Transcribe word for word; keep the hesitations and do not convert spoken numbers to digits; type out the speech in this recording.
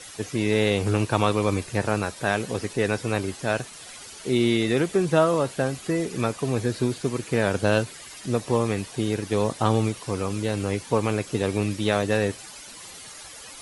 decide nunca más vuelvo a mi tierra natal o se quiere nacionalizar. Y yo lo he pensado bastante, más como ese susto, porque la verdad no puedo mentir, yo amo mi Colombia, no hay forma en la que yo algún día vaya a